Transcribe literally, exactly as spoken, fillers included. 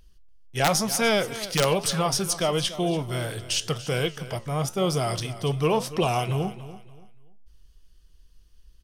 Já jsem se chtěl přihlásit s kávečkou ve čtvrtek, patnáctého září, to bylo v plánu,